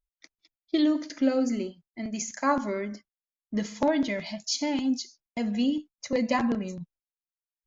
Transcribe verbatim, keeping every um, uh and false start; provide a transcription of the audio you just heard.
He looked closely and discovered the forger had changed a V to a W.